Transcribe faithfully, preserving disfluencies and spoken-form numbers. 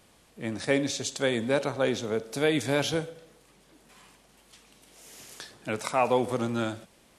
In Genesis tweeëndertig lezen we twee versen. En het gaat over een,